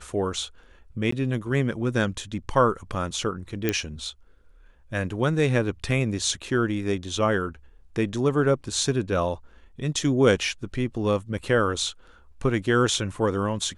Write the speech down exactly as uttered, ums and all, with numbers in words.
force made an agreement with them to depart upon certain conditions. And when they had obtained the security they desired, they delivered up the citadel, into which the people of Machaerus put a garrison for their own security.